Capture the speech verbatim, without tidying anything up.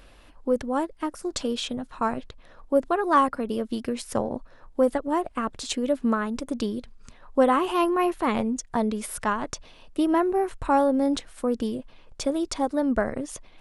With what exultation of heart, with what alacrity of eager soul, with what aptitude of mind to the deed, would I hang my friend, Undy Scott, the Member of Parliament for the Tillietudlem Burghs,